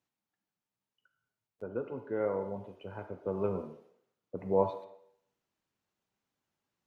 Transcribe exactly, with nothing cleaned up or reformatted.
The little girl wanted to have a balloon, but was